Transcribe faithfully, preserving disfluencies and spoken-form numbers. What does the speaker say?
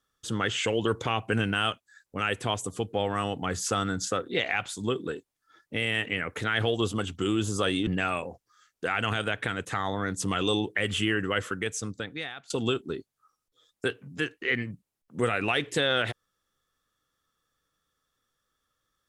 and my shoulder pop in and out when I toss the football around with my son and stuff. Yeah, absolutely. And, you know, can I hold as much booze as I use? No, I don't have that kind of tolerance. Am I a little edgier? Do I forget something? Yeah, absolutely. The, the, and would I like to